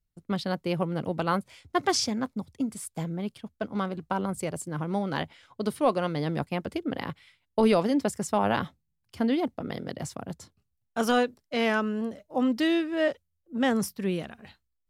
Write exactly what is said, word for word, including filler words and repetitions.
Att man känner att det är hormonell obalans. Men att man känner att något inte stämmer i kroppen om man vill balansera sina hormoner. Och då frågar de mig om jag kan hjälpa till med det. Och jag vet inte vad jag ska svara. Kan du hjälpa mig med det svaret? Alltså, eh, om du menstruerar